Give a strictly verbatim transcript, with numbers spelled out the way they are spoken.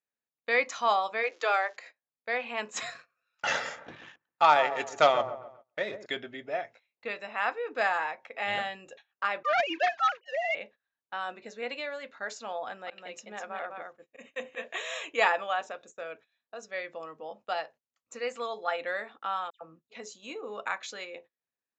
Very tall, very dark, very handsome. Hi, it's Tom. Hey, it's good to be back. Good to have you back. And yeah. I brought you back on today um, because we had to get really personal and like, and, like intimate, intimate about our... yeah, in the last episode. That was very vulnerable. But today's a little lighter um, because you actually